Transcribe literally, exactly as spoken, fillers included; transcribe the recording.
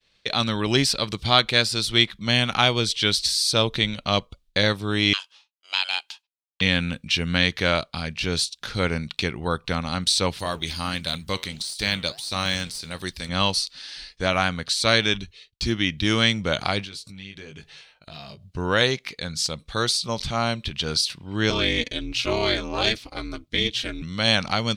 On the release of the podcast this week, man, I was just soaking up every minute in Jamaica. I just couldn't get work done. I'm so far behind on booking stand-up science and everything else that I'm excited to be doing, but I just needed a break and some personal time to just really enjoy life on the beach. And man, I went